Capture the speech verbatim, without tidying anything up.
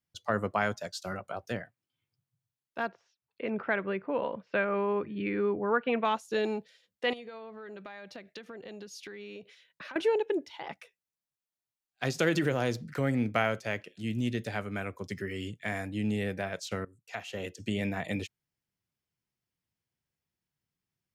as part of a biotech startup out there. That's incredibly cool. So you were working in Boston, then you go over into biotech, different industry. How'd you end up in tech? I started to realize going into biotech, you needed to have a medical degree and you needed that sort of cachet to be in that industry.